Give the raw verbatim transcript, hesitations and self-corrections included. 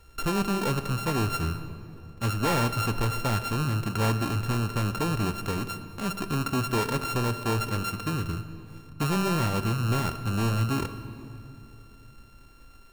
Committee of the Confederacy, as well to suppress faction and to guard the internal tranquility of states as to increase their external force and security, is in reality not a new idea.